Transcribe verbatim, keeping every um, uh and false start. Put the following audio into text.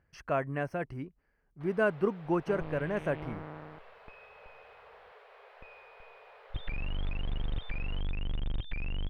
काढण्यासाठी, विदा दृग्गोचर करण्यासाठी